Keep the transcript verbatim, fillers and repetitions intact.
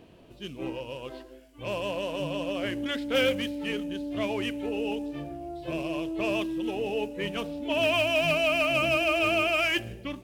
Nós, ai, prestevi stirdi strau i fuchs, satas lopinjas mai,